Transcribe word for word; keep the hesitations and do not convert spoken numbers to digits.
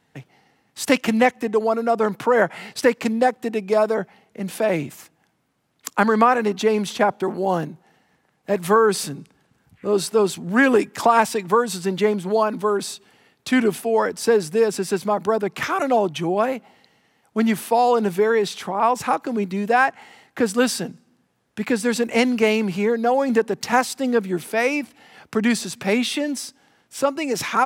Stay connected to one another in prayer. Stay connected together in faith. I'm reminded of James chapter one, that verse and those, those really classic verses in James one, verse two to four. It says this, it says, my brother, count it all joy when you fall into various trials. How can we do that? Because listen, because there's an end game here, knowing that the testing of your faith produces patience. Something is happening.